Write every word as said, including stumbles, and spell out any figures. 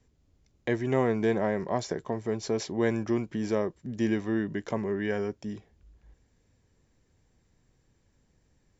every now and then I am asked at conferences when drone pizza delivery become A reality